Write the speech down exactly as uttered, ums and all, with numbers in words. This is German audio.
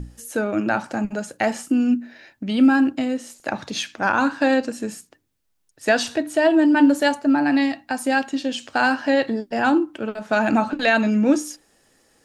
So, und auch dann das Essen, wie man isst, auch die Sprache, das ist sehr speziell, wenn man das erste Mal eine asiatische Sprache lernt oder vor allem auch lernen muss.